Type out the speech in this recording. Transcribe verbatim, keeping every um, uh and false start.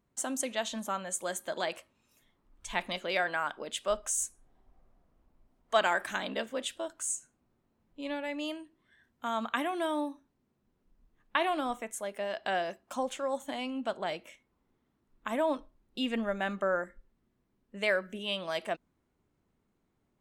some suggestions on this list that, like, technically are not witch books, but are kind of witch books. You know what I mean? Um, I don't know. I don't know if it's, like, a, a cultural thing, but, like, I don't even remember there being, like, a